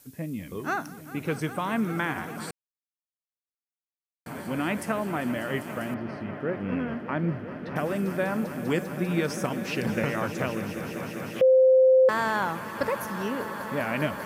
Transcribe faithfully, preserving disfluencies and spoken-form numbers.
opinion. Oh. Because if I'm Max, when I tell my married friends a secret, mm. I'm telling them with the assumption they are telling them. Oh, but that's you. Yeah, I know.